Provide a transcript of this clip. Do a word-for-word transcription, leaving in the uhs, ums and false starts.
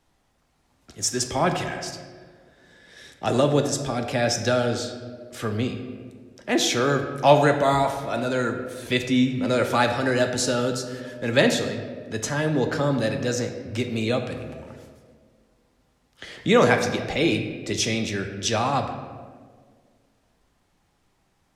It's this podcast. I love what this podcast does for me. And sure, I'll rip off another fifty, another five hundred episodes, and eventually the time will come that it doesn't get me up anymore. You don't have to get paid to change your job.